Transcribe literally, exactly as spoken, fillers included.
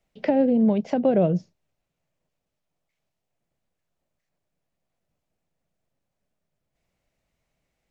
Fica muito saboroso.